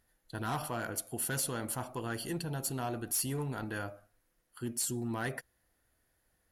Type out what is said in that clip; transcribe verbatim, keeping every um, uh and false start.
Danach war er als Professor im Fachbereich Internationale Beziehungen an der Ritsumeikan